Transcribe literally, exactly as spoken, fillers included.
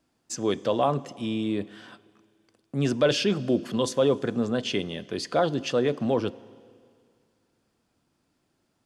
свой талант и не с больших букв, но свое предназначение. То есть каждый человек может